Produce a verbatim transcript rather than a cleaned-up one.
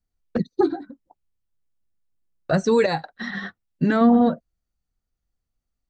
Basura. No,